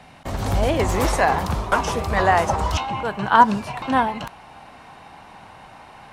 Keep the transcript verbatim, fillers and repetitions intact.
Hey, Süßer. Tut mir leid. Guten Abend. Nein.